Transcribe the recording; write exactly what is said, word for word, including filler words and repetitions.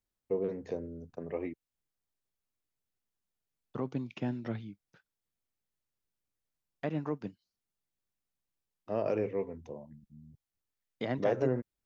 روبن كان كان رهيب. روبن كان رهيب. ارين روبن. اه ارين روبن طبعا. يعني انت بعيدا عديت. عن